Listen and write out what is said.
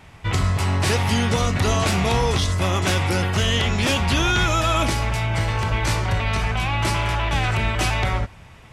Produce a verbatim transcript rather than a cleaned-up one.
If you want the most from everything you do,